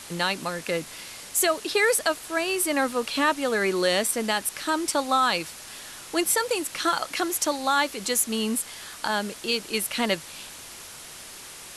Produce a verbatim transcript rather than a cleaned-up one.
night market. So here's a phrase in our vocabulary list, and that's come to life. When something co comes to life, it just means um, it is kind of